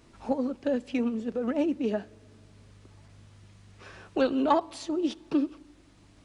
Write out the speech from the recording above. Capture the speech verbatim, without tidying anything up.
All the perfumes of Arabia will not sweeten